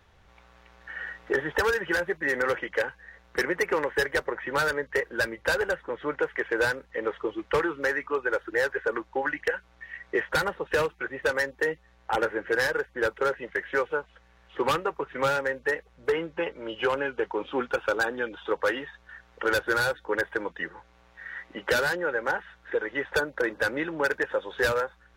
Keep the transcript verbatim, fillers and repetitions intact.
El sistema de vigilancia epidemiológica permite conocer que aproximadamente la mitad de las consultas que se dan en los consultorios médicos de las unidades de salud pública están asociados precisamente a las enfermedades respiratorias infecciosas, sumando aproximadamente veinte millones de consultas al año en nuestro país relacionadas con este motivo. Y cada año además se registran treinta mil muertes asociadas